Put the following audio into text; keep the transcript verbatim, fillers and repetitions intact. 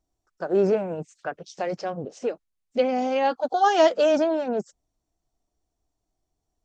偉人に使って聞かれちゃうんですよ。で、ここは偉人に